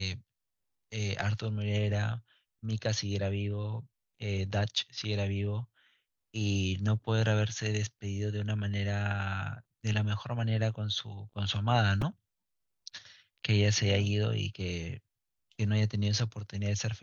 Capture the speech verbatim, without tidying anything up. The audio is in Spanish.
eh, eh, Arthur muriera, Mika siguiera vivo, eh, Dutch siguiera vivo y no poder haberse despedido de una manera, de la mejor manera con su, con su amada, ¿no? Que ella se haya ido y que, que no haya tenido esa oportunidad de ser